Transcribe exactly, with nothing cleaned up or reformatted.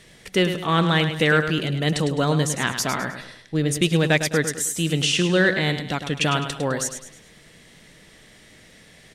online therapy and mental wellness apps are. We've been speaking with experts Stephen Schuler and Doctor John Torres.